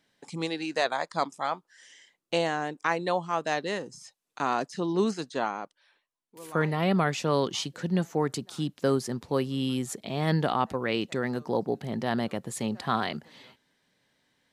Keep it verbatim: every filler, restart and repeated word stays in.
community that I come from, and I know how that is uh, to lose a job. For Naya Marshall, she couldn't afford to keep those employees and operate during a global pandemic at the same time.